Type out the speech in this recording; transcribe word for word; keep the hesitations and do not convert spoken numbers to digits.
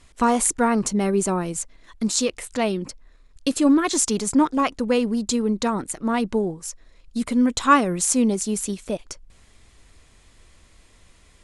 Fire sprang to Mary's eyes, and she exclaimed, "If your Majesty does not like the way we do and dance at my balls, you can retire as soon as you see fit."